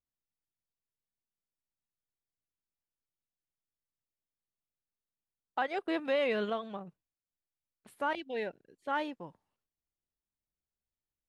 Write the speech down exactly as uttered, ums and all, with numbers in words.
아니요, 그냥 매일 연락만. 사이버요, 사이버.